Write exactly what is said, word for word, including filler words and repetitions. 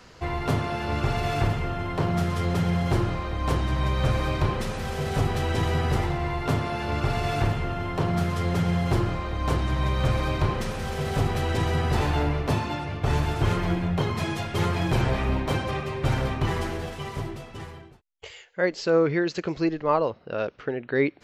Alright, so here's the completed model. Uh, printed great.